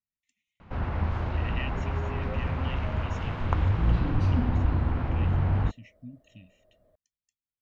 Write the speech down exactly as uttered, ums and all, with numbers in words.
Spurkraft.